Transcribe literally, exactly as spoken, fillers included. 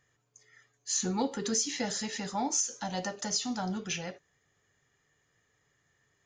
Ce mot peut aussi faire référence à l'adaptation d'un objet.